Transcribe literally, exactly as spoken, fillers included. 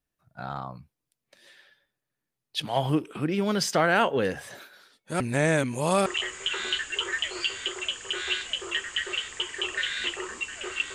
Um, Jamal, who who do you want to start out with? Eminem, what?